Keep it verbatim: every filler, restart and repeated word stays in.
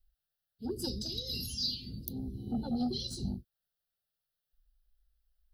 很简单啊，不过没关系。